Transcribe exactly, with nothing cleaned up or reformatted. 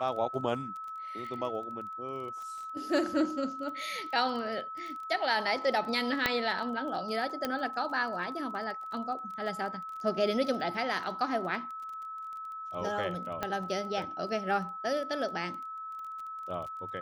ba quả của mình. Tưởng tượng ba quả của mình. Ừ. Không, chắc là nãy tôi đọc nhanh hay là ông lẫn lộn gì đó, chứ tôi nói là có ba quả chứ không phải là ông có, hay là sao ta? Thôi kệ đi, nói chung đại khái là ông có hai quả. Ok, rồi, mình rồi. Làm chơi đơn giản. Ok rồi, tới tới lượt bạn. Rồi, ok.